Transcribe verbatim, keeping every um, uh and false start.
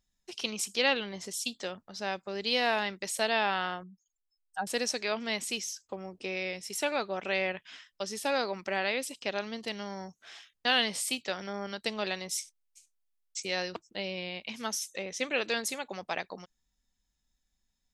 Es que ni siquiera lo necesito. O sea, podría empezar a hacer eso que vos me decís, como que si salgo a correr o si salgo a comprar, hay veces que realmente no, no lo necesito, no, no tengo la necesidad de... us- eh, es más, eh, siempre lo tengo encima como para comunicar.